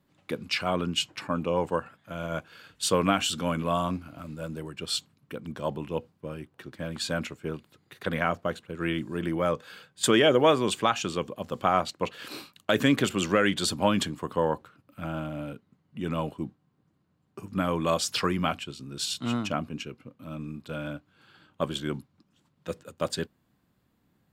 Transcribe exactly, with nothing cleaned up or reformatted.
getting challenged, turned over. Uh, so Nash is going long, and then they were just getting gobbled up by Kilkenny centrefield. Kilkenny halfbacks played really, really well. So yeah, there was those flashes of of the past, but I think it was very disappointing for Cork. Uh, you know, who who've now lost three matches in this mm. championship, and uh, obviously that that's it.